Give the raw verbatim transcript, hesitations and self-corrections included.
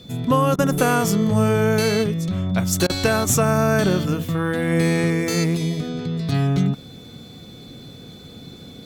more than a thousand words. I've stepped outside of the frame.